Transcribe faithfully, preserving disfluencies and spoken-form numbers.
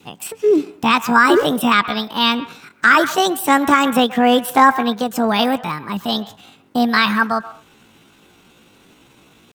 That's why things are happening. And I think sometimes they create stuff and it gets away with them. I think, in my humble